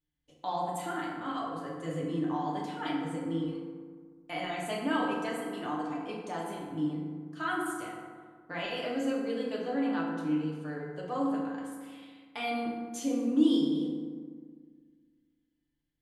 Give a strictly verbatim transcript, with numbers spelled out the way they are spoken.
all the time. Oh, so does it mean all the time? Does it mean, and I said, no, it doesn't mean all the time. It doesn't mean constant, right? It was a really good learning opportunity for the both of us. And to me,